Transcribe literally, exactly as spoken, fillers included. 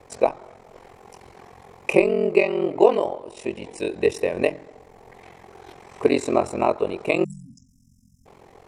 ですか。権限後の手術でしたよね。クリスマスの後に権